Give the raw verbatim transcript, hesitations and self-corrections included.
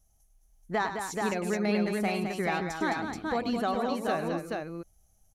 that, you know, remain the same throughout time. Bodies are also